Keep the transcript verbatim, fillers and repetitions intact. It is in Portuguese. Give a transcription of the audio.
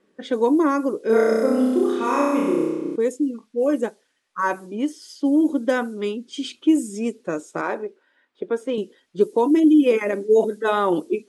Chegou magro. Foi muito rápido. Foi, assim, uma coisa absurdamente esquisita, sabe. Tipo assim, de como ele era gordão e